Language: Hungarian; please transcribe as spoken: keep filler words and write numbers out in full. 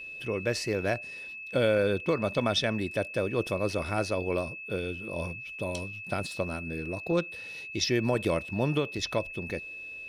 ról beszélve, Torma Tamás említette, hogy ott van az a ház, ahol a, a, a tánctanárnő lakott, és ő magyart mondott, és kaptunk egy